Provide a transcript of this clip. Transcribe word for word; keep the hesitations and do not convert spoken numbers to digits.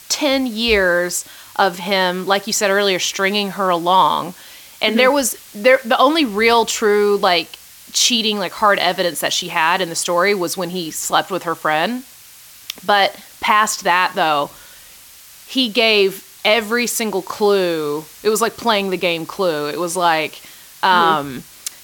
ten years of him, like you said earlier, stringing her along. And mm-hmm. there was there the only real true like cheating, like hard evidence that she had in the story was when he slept with her friend. But past that, though, he gave every single clue. It was like playing the game Clue. It was like, um, mm-hmm.